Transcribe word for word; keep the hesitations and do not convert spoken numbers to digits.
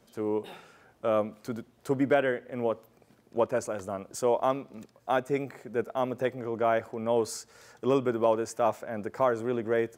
to um, to the, to be better in what what Tesla has done. So I'm I think that I'm a technical guy who knows a little bit about this stuff, and the car is really great.